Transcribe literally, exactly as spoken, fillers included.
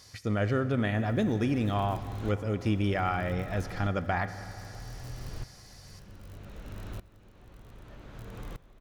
The measure of demand. I've been leading off with O T V I as kind of the back